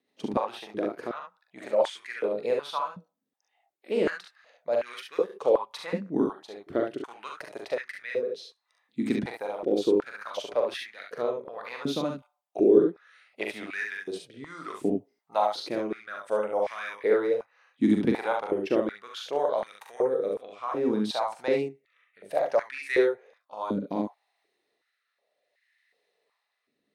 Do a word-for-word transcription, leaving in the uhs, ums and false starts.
publishing dot com. You can also get it on Amazon. And my newest book called Ten Words, A Practical Look at the Ten Commandments. You can pick that up also at Pentecostal Publishing dot com or Amazon. Or if you live in this beautiful Knox County, Mount Vernon, Ohio area, you can pick it up at our charming bookstore on the corner of Ohio and South Main. In fact, I'll be there on October